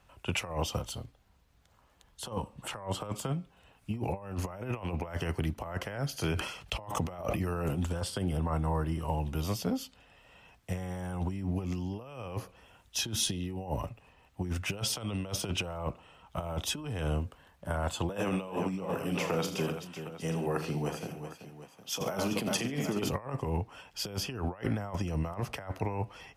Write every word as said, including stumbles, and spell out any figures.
to Charles Hudson. So, Charles Hudson, you are invited on the Black Equity Podcast to talk about your investing in minority-owned businesses, and we would love to see you on. We've just sent a message out uh, to him uh, to let him know we are interested in working with him. So as we continue through this article, it says here, right now the amount of capital